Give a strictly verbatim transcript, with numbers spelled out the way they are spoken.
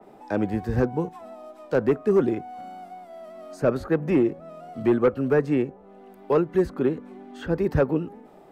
আমি দিতে থাকব। তা দেখতে হলে সাবস্ক্রাইব দিয়ে বেল বাটন বাজিয়ে অল প্রেস করে সাথেই থাকুন।